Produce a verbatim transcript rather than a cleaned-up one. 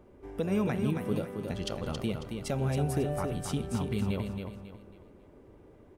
本来有买衣服的，但是找不到店，贾母还因此发脾气闹别扭。